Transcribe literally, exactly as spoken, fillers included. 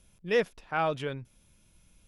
Lift, Haljan.